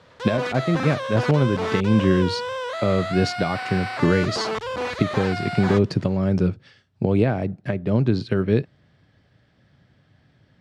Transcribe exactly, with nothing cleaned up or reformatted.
That I think, yeah, that's one of the dangers of this doctrine of grace, because it can go to the lines of, well, yeah, I, I don't deserve it.